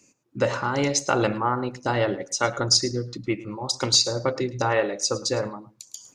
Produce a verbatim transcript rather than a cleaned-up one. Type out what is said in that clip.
The highest Alemannic dialects are considered to be the most conservative dialects of German.